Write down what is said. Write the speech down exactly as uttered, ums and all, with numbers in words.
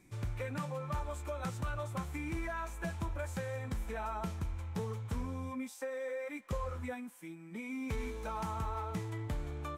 Que no volvamos con las manos vacías de tu presencia, por tu misericordia infinita.